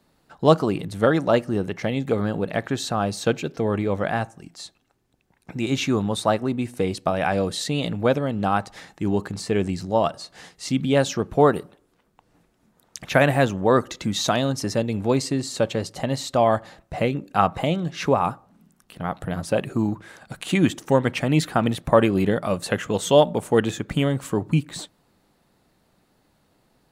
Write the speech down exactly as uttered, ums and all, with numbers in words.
Luckily, it's very likely that the Chinese government would exercise such authority over athletes. The issue will most likely be faced by the I O C and whether or not they will consider these laws. C B S reported, China has worked to silence dissenting voices such as tennis star Peng, uh, Peng Shuai, cannot pronounce that, who accused former Chinese Communist Party leader of sexual assault before disappearing for weeks.